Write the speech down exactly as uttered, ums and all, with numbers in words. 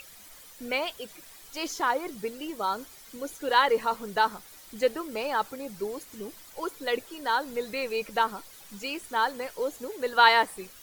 ਮੈਂ ਇੱਕ ਚੇਸ਼ਾਇਰ ਬਿੱਲੀ ਵਾਂਗ ਮੁਸਕਰਾ ਰਿਹਾ ਹੁੰਦਾ ਹਾਂ ਜਦੋਂ ਮੈਂ ਆਪਣੇ ਦੋਸਤ ਨੂੰ ਉਸ ਲੜਕੀ ਨਾਲ ਮਿਲਦੇ ਵੇਖਦਾ ਹਾਂ ਜਿਸ ਨਾਲ ਮੈਂ ਉਸ ਨੂੰ ਮਿਲਵਾਇਆ ਸੀ।